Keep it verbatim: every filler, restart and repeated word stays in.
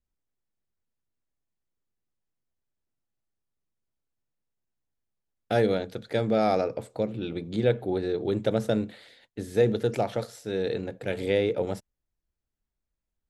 ايوه، انت بتتكلم بقى على الافكار اللي بتجيلك و... وانت مثلا ازاي بتطلع شخص انك رغاي، او مثلا